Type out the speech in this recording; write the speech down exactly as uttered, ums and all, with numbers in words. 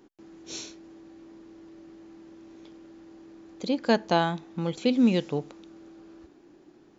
три кота мультфильм ютуб